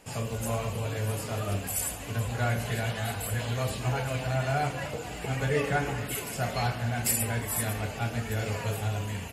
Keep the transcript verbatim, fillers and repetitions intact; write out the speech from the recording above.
Sallallahu Alaihi Wasallam. Mudah-mudahan kiranya oleh Allah Subhanahu Wa Taala memberikan syafaat nanti di hari kiamat. Amin ya Rabbal Alamin.